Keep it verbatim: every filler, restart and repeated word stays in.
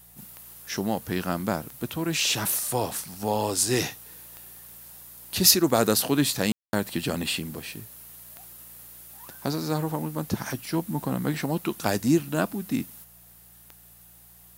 شما پیغمبر به طور شفاف واضح کسی رو بعد از خودش تعیین کرد که جانشین باشه. حضرت زهرا فرمود من تعجب میکنم، مگه شما تو قدیر نبودید؟